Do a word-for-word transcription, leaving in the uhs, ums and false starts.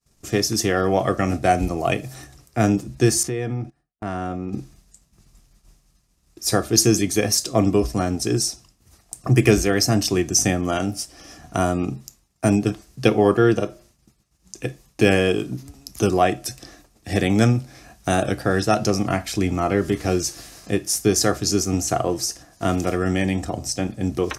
faces here are what are going to bend the light, and the same um, surfaces exist on both lenses because they're essentially the same lens, um, and the, the order that it, the the light hitting them uh, occurs at doesn't actually matter because it's the surfaces themselves um, that are remaining constant in both